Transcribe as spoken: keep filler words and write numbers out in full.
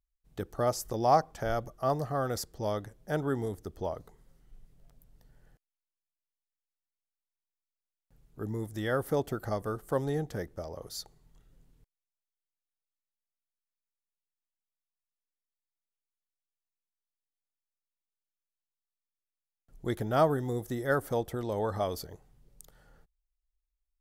Depress the lock tab on the harness plug and remove the plug. Remove the air filter cover from the intake bellows. We can now remove the air filter lower housing.